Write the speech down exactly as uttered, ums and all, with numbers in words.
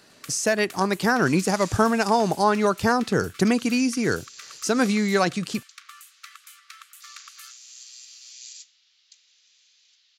set it on the counter. It needs to have a permanent home on your counter to make it easier. Some of you, you're like, you keep